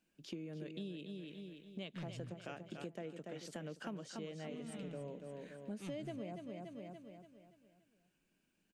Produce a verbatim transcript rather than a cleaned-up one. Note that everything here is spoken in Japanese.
給与のいい、ね、会社とか行けたりとかしたのかもしれないですけど、まあ、それでもやっぱり